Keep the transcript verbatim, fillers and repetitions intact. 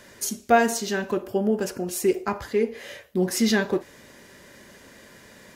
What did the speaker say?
Je ne cite pas si j'ai un code promo parce qu'on le sait après. Donc si j'ai un code